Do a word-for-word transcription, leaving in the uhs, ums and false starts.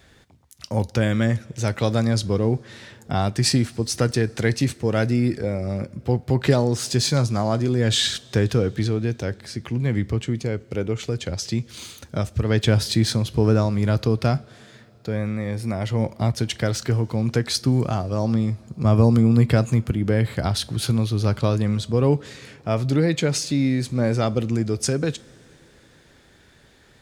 o téme zakladania zborov. A ty si v podstate tretí v poradí. Po, pokiaľ ste si nás naladili až v tejto epizóde, tak si kľudne vypočujte aj predošlé časti. A v prvej časti som spovedal Míra Tóta. To je z nášho ACčkárskeho kontextu a veľmi, má veľmi unikátny príbeh a skúsenosť so zakladaním zborov. A v druhej časti sme zabrdli do cé bé.